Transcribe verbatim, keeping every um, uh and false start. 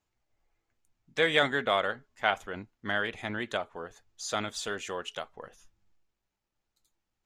Their younger daughter, Catherine, married Henry Duckworth, son of Sir George Duckworth.